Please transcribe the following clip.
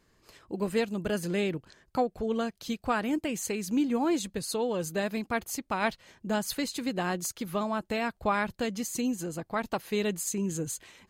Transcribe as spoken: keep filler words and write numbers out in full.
O governo brasileiro calcula que quarenta e seis milhões de pessoas devem participar das festividades que vão até a quarta de cinzas, a quarta-feira de cinzas,